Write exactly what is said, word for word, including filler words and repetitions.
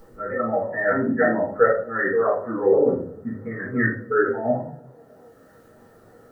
Like I'm all happy, I'm all prepped, ready to rock and roll, and you can't hear very long.